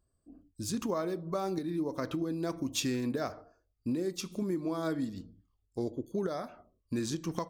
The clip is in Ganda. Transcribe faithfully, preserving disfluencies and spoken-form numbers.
zitwala ebbanga eriri wakati w'ennaku kyenda n'ekikumi mu abiri okukula ne zituuka